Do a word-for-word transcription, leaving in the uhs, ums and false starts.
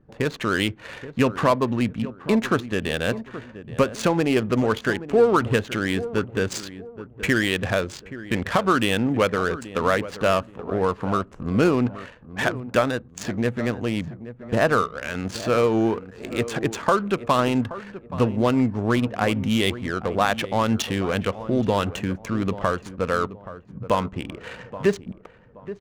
history, you'll probably be interested in it, but so many of the more straightforward histories that this period has been covered in, whether it's The Right Stuff or From Earth to the Moon, have done it significantly better. And so it's it's hard to find the one great idea here to latch onto and to hold on to through the parts that are bumpy. This